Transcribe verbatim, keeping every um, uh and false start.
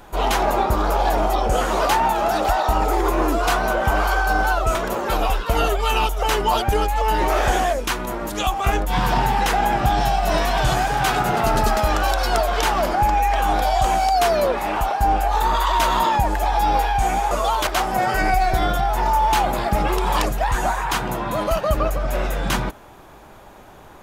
One, two, three! Let's go, baby!